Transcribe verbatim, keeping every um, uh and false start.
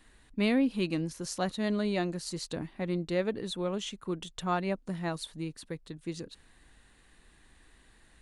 Mary Higgins, the slatternly younger sister, had endeavoured as well as she could to tidy up the house for the expected visit.